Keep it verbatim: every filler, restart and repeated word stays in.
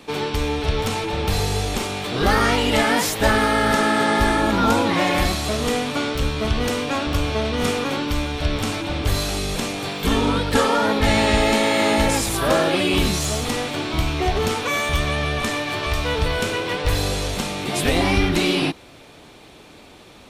L'aire està molt net. Tothom és feliç. Ets benvingut.